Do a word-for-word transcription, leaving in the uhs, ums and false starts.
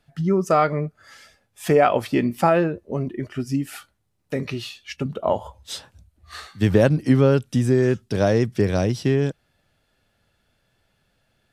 Bio sagen, fair auf jeden Fall und inklusiv, denke ich, stimmt auch. Wir werden über diese drei Bereiche